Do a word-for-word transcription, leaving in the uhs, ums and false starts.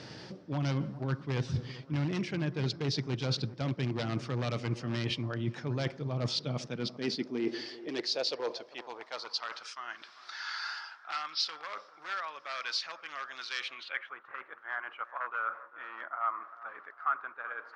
want to work with, you know, an intranet that is basically just a dumping ground for a lot of information, where you collect a lot of stuff that is basically inaccessible to people because it's hard to find. Um, so what we're all about is helping organizations actually take advantage of all the, the, um, the, the content that it's